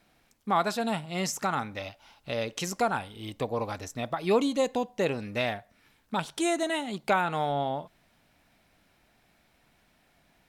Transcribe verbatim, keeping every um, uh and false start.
まあ私はね演出家なんで、えー、気づかないところがですね、やっぱ寄りで撮ってるんで、まあ引き絵でね一回あの